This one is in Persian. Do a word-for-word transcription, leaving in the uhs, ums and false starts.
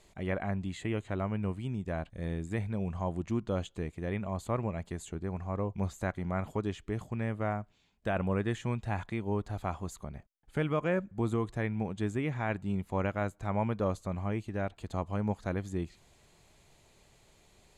اگر اندیشه یا کلام نوینی در ذهن اونها وجود داشته که در این آثار منعکس شده، اونها رو مستقیما خودش بخونه و در موردشون تحقیق و تفحص کنه. فی‌الواقع بزرگترین معجزه هر دین، فارغ از تمام داستان‌هایی که در کتاب‌های مختلف ذکر